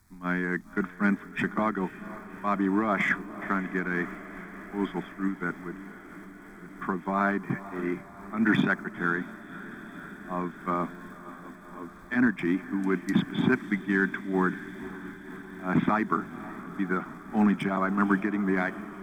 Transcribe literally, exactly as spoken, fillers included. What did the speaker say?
my uh, good friend from Chicago, Bobby Rush, trying to get a proposal through that would, would provide a undersecretary of, uh, of energy who would be specifically geared toward uh, cyber. It would be the only job. I remember getting the